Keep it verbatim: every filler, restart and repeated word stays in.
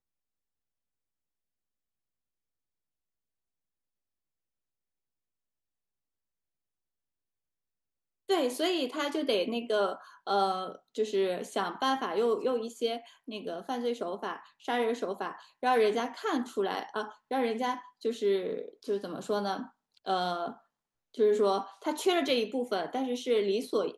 对，所以他就得那个呃，就是想办法用用一些那个犯罪手法、杀人手法，让人家看出来啊，让人家就是就是怎么说呢？呃，就是说他缺了这一部分，但是是理所